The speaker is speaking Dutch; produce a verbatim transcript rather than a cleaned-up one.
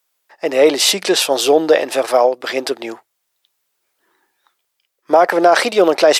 en de hele cyclus van zonde en verval begint opnieuw. Maken we na Gideon een klein